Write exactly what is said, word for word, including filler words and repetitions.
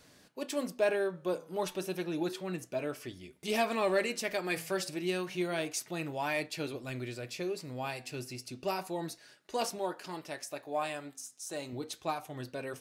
Which one's better, but more specifically, which one is better for you? If you haven't already, check out my first video. Here I explain why I chose what languages I chose and why I chose these two platforms, plus more context like why I'm saying which platform is better